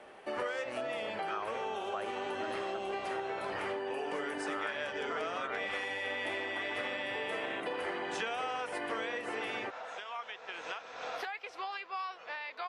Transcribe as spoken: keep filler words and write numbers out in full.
Turkish volleyball uh, go